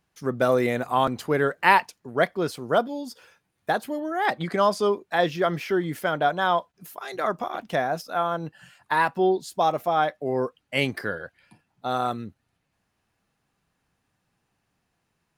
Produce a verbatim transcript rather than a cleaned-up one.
Rebellion on Twitter at Reckless Rebels. That's where we're at. You can also, as you, I'm sure you found out now, find our podcast on Apple, Spotify, or Anchor. Um,